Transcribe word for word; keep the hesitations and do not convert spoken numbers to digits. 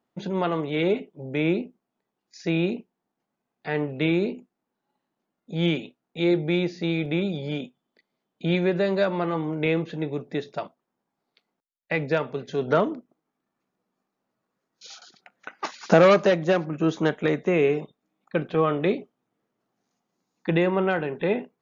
మనం ఏ, B, C and D, ఈ ABCDE ఈ విధంగా మనం నేమ్స్ ని గుర్తిస్తాం. ఎగ్జాంపుల్ చూద్దాం. తర్వాత ఎగ్జాంపుల్ చూసినట్లయితే ఇక్కడ చూడండి, ఇక్కడ ఏమన్నాడంటే